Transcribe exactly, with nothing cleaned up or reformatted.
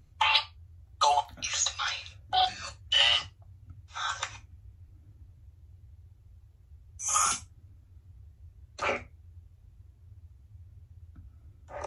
Go on. Use the mind.